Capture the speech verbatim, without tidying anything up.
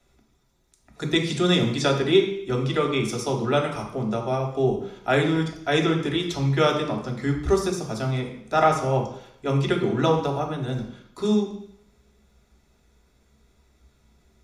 그때 기존의 연기자들이 연기력에 있어서 논란을 갖고 온다고 하고 아이돌, 아이돌들이 정교화된 어떤 교육 프로세스 과정에 따라서 연기력이 올라온다고 하면은 그